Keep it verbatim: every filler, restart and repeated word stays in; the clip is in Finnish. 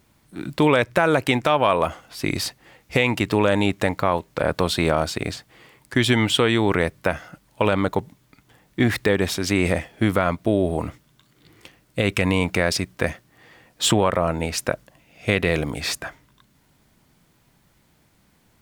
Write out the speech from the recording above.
tulee tälläkin tavalla siis. Henki tulee niiden kautta ja tosiaan siis. Kysymys on juuri, että olemmeko yhteydessä siihen hyvään puuhun, eikä niinkään sitten suoraan niistä hedelmistä.